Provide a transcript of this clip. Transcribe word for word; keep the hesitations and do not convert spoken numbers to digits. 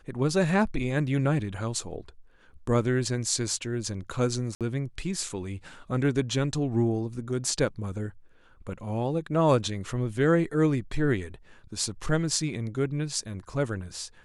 It was a happy and united household, brothers and sisters and cousins living peacefully under the gentle rule of the good stepmother, but all acknowledging from a very early period the supremacy in goodness and cleverness